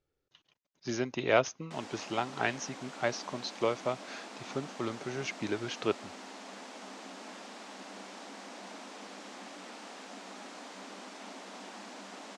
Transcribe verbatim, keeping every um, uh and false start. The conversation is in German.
Sie sind die ersten und bislang einzigen Eiskunstläufer, die fünf Olympische Spiele bestritten.